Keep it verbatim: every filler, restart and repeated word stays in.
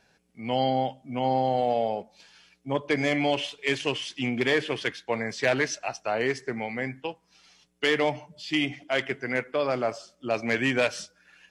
no, no, no tenemos esos ingresos exponenciales hasta este momento, pero sí hay que tener todas las, las medidas